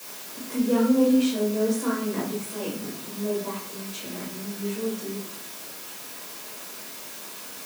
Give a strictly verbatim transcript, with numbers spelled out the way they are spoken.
The young lady showed no sign of excitement and lay back in her chair in her usual deep,